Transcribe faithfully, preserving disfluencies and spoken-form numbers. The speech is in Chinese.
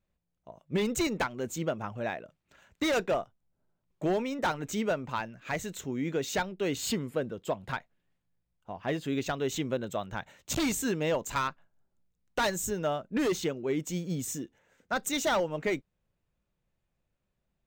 哦，民进党的基本盘回来了。第二个，国民党的基本盘还是处于一个相对兴奋的状态，好、哦，还是处于一个相对兴奋的状态，气势没有差，但是呢，略显危机意识。那接下来我们可以